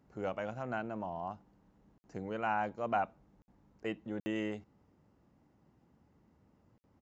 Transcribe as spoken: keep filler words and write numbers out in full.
เผื่อไปก็เท่านั้นนะหมอถึงเวลาก็แบบติดอยู่ดี